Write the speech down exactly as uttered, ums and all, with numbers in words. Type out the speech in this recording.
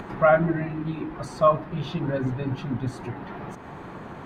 primarily a South Asian residential district.